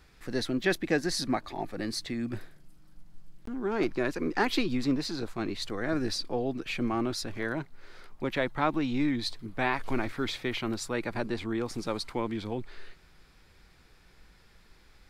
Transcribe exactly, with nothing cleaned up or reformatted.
for this one, just because this is my confidence tube. All right, guys, I'm actually using, this is a funny story. I have this old Shimano Sahara, which I probably used back when I first fished on this lake. I've had this reel since I was twelve years old.